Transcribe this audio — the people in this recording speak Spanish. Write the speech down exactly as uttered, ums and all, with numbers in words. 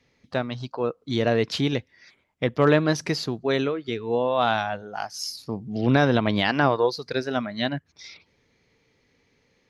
a México y era de Chile. El problema es que su vuelo llegó a las una de la mañana o dos o tres de la mañana